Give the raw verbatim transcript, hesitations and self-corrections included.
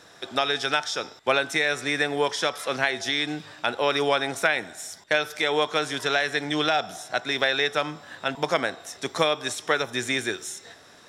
with knowledge and action. Volunteers leading workshops on hygiene and early warning signs. Healthcare workers utilizing new labs at Levi Latham and Buckament to curb the spread of diseases.